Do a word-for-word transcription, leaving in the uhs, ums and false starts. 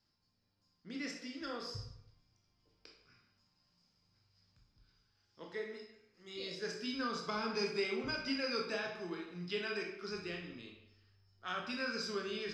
Mi destinos. Ok, mi, mis ¿Qué? destinos van desde una tienda de otaku llena de cosas de anime a tiendas de souvenirs